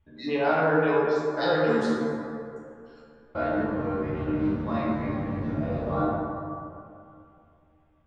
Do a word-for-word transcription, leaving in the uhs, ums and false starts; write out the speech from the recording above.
Yeah, I heard there was I heard there was some I do motivation, just playing games, I play a lot.